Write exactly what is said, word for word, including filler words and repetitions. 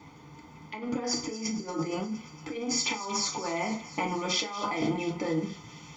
Angus Place Building, Prince Charles Square and Rochelle at Newton.